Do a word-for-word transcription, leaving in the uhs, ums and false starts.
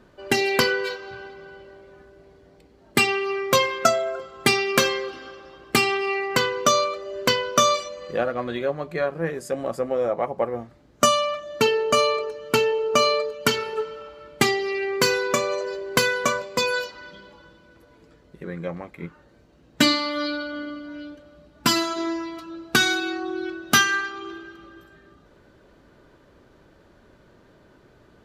Y ahora cuando llegamos aquí a re, hacemos, hacemos de abajo para arriba. Y vengamos aquí.